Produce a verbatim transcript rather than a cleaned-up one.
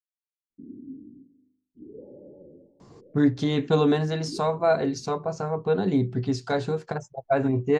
Porque pelo menos ele só, va- ele só passava pano ali. Porque se o cachorro ficasse na casa inteira,